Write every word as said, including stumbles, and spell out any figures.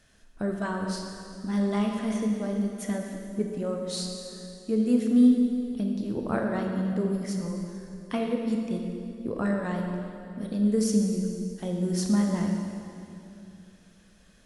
Our vows, my life has entwined itself with yours. You leave me, and you are right in doing so. I repeat it, you are right, but in losing you, I lose my life.